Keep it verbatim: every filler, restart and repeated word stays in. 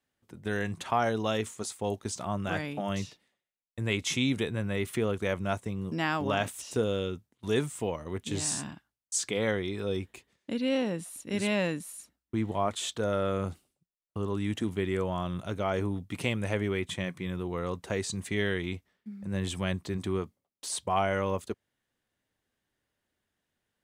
their entire life was focused on that right. point, and they achieved it, and then they feel like they have nothing now left what? to live for, which yeah. is scary. Like it is. It is. We watched uh, a little YouTube video on a guy who became the heavyweight champion of the world, Tyson Fury, mm-hmm. and then just went into a spiral of